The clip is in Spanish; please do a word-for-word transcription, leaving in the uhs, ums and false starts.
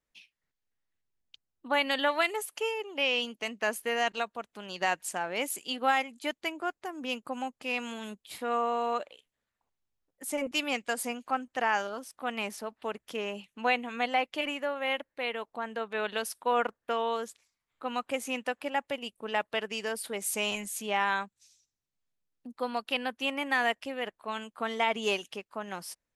Bueno, lo bueno es que le intentaste dar la oportunidad, ¿sabes? Igual yo tengo también como que mucho sentimientos encontrados con eso porque, bueno, me la he querido ver, pero cuando veo los cortos, como que siento que la película ha perdido su esencia, como que no tiene nada que ver con, con la Ariel que conozco.